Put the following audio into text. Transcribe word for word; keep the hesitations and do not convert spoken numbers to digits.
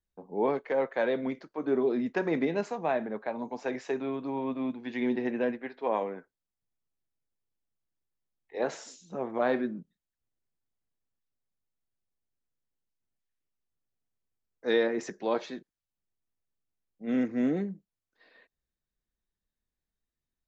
Porra, cara, o cara é muito poderoso. E também bem nessa vibe, né? O cara não consegue sair do, do, do, do videogame de realidade virtual, né? Essa vibe. É, esse plot. Uhum.